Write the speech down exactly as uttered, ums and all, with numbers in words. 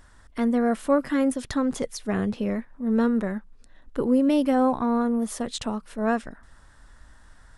And there are four kinds of tomtits round here, remember, but we may go on with such talk forever.